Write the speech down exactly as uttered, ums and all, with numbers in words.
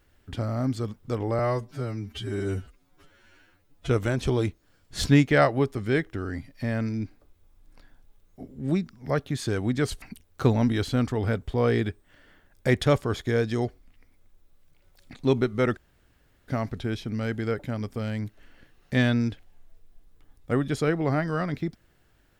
times that, that allowed them to to eventually sneak out with the victory. And we, like you said, we just Columbia Central had played a tougher schedule, a little bit better competition, maybe that kind of thing, and they were just able to hang around and keep